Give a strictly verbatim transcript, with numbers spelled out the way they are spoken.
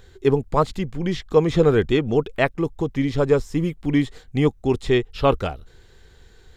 এবং পাঁচটি পুলিশ কমিশনারেটে মোট এক লক্ষ তিরিশ হাজার সিভিক পুলিশ নিয়োগ করছে সরকার